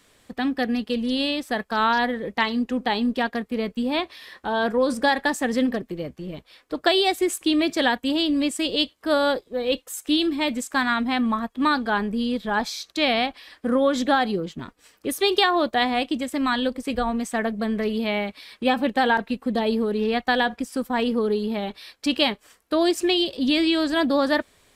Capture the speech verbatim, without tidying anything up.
खत्म करने के लिए सरकार टाइम टू टाइम क्या करती रहती है, रोजगार का सृजन करती रहती है। तो कई ऐसी स्कीमें चलाती है, इनमें से एक एक स्कीम है जिसका नाम है महात्मा गांधी राष्ट्रीय रोजगार योजना। इसमें क्या होता है कि जैसे मान लो किसी गांव में सड़क बन रही है या फिर तालाब की खुदाई हो रही है या तालाब की सफाई हो रही है, ठीक है, तो इसमें ये योजना दो हज़ार